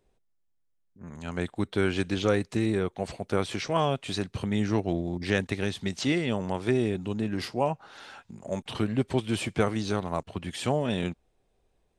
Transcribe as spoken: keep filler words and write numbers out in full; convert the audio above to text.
Ah bah écoute, euh, j'ai déjà été euh, confronté à ce choix, hein. Tu sais, le premier jour où j'ai intégré ce métier, on m'avait donné le choix entre le poste de superviseur dans la production et